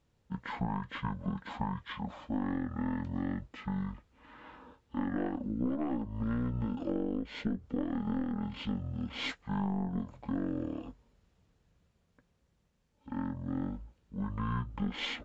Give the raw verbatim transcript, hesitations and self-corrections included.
retreat you, retreat your friend, amen to you. And I, what I mean also by that is in the Spirit of God. Amen. We need this